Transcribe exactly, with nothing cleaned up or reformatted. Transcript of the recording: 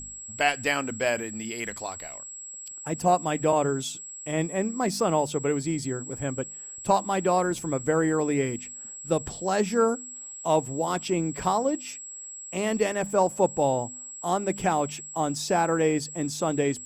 bat down to bed in the eight o'clock hour. I taught my daughters, and, and my son also, but it was easier with him, but taught my daughters from a very early age the pleasure of watching college and N F L football on the couch on Saturdays and Sundays